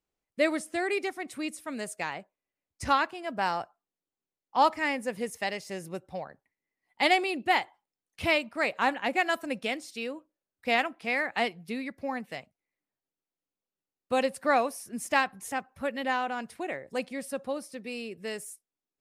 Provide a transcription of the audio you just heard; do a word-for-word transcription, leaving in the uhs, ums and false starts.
There was thirty different tweets from this guy talking about all kinds of his fetishes with porn. And I mean, bet. Okay, great. I'm, I got nothing against you. Okay, I don't care. I do your porn thing. But it's gross, and stop stop putting it out on Twitter. Like, you're supposed to be this